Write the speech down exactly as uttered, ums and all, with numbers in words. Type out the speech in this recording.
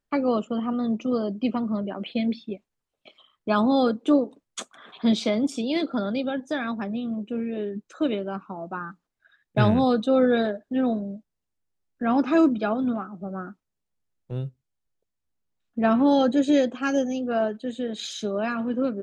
他跟我说他们住的地方可能比较偏僻，然后就很神奇，因为可能那边自然环境就是特别的好吧，然后就是那种、嗯、然后它又比较暖和嘛，嗯，然后就是它的那个就是蛇呀、啊、会特别